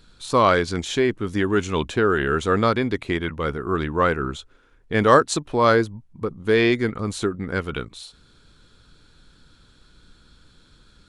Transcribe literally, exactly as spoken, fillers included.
Size and shape of the original terriers are not indicated by the early writers, and art supplies but vague and uncertain evidence.